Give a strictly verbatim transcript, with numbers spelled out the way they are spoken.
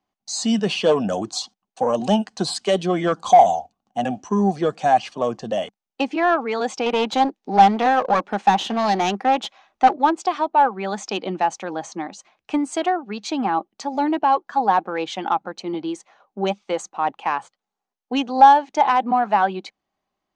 See the show notes for a link to schedule your call and improve your cash flow today. If you're a real estate agent, lender, or professional in Anchorage that wants to help our real estate investor listeners, consider reaching out to learn about collaboration opportunities with this podcast. We'd love to add more value to